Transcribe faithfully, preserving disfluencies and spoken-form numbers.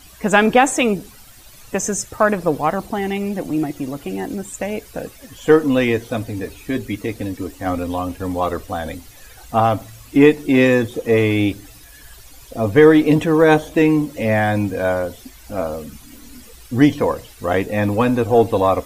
Because I'm guessing this is part of the water planning that we might be looking at in the state. But certainly it's something that should be taken into account in long-term water planning. Uh, it is a, a very interesting and uh, uh, resource, right? And one that holds a lot of